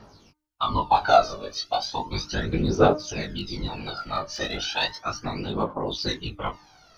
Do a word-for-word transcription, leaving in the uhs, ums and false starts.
Оно показывает способность Организации Объединенных Наций решать основные вопросы и проблемы.